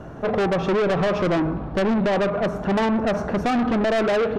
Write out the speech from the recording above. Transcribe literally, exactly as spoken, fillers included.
حقوق بشری رها شدم. در این بابت از تمام از کسانی که مرا لایق